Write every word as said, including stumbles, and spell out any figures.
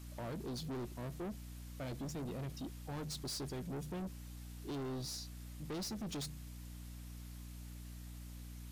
art is really powerful, but I do think the N F T art specific movement is basically just